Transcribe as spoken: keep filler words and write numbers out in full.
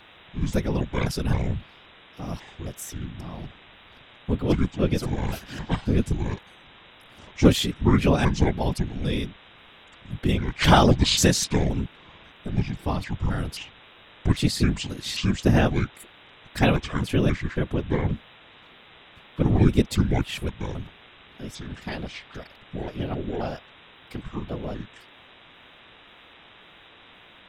It's like a little accident. Uh, let's see. No. We'll, we'll, we'll get to that. We'll get to that. But she, she'll answer about Blade being a child of the system and losing foster parents. But she seems, she seems to have like, kind of a tense relationship with them. But don't really get too much with them. They seem kind of strict. Well, you know what? Compared to like